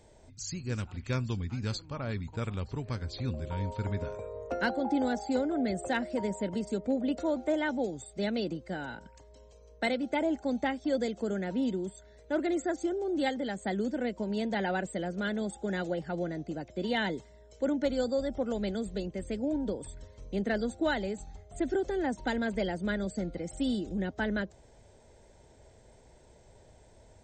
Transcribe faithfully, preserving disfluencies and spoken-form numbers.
sigan aplicando medidas para evitar la propagación de la enfermedad. A continuación, un mensaje de servicio público de La Voz de América. Para evitar el contagio del coronavirus, la Organización Mundial de la Salud recomienda lavarse las manos con agua y jabón antibacterial por un periodo de por lo menos veinte segundos, mientras los cuales se frotan las palmas de las manos entre sí, una palma